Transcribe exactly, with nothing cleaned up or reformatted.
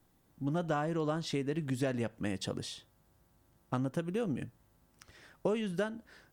buna dair olan şeyleri güzel yapmaya çalış. Anlatabiliyor muyum? O yüzden